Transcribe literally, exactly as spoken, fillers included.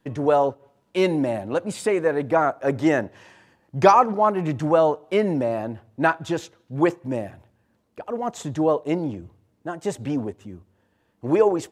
to dwell in man. Let me say that again. God wanted to dwell in man, not just with man. God wants to dwell in you, not just be with you. We always